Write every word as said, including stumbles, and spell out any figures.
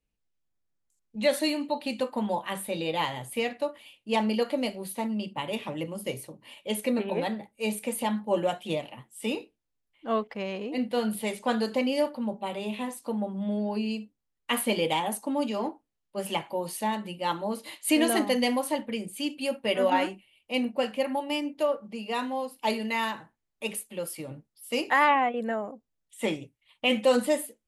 Yo soy un poquito como acelerada, ¿cierto? Y a mí lo que me gusta en mi pareja, hablemos de eso, es que me Sí, pongan, es que sean polo a tierra, ¿sí? ok. Entonces, cuando he tenido como parejas como muy aceleradas como yo, pues la cosa, digamos, sí nos No. entendemos al principio, pero Ujú. hay, en cualquier momento, digamos, hay una explosión, ¿sí? Ay, no. Sí. Entonces,